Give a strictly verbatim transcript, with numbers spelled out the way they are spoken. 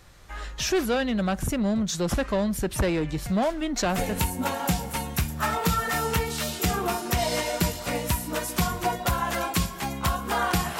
Shfrytëzojeni në maksimum çdo sekond sepse ajo gjithmonë vin çastet.